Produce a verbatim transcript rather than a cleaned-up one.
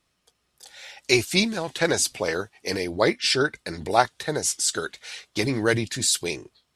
A female tennis player in a white shirt and black tennis skirt getting ready to swing